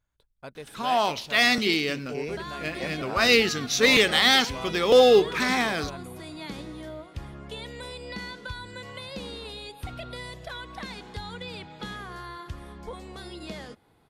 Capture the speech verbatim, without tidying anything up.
Call, stand ye in the, in, in the ways and see and ask for the old paths.